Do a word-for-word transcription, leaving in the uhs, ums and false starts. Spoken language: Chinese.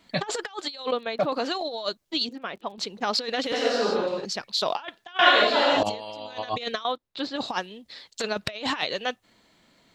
它是高级邮轮没错，可是我自己是买通勤票，所以那些是我能享受啊。当然有些人直接住在那边，然后就是环整个北海的那